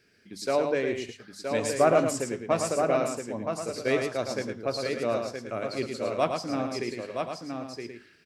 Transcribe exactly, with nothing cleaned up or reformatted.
zaudējuši. Mēs varam sevi pasargāt, un tas veids, kā sevi pasargāt, ir caur vakcināciju.